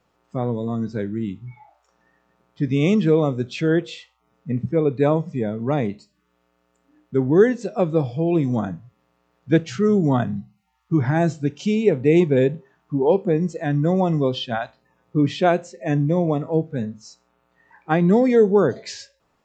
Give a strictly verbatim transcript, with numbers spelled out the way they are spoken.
Follow along as I read. To the angel of the church in Philadelphia write, the words of the Holy One, the true One, who has the key of David, who opens and no one will shut, who shuts and no one opens. I know your works,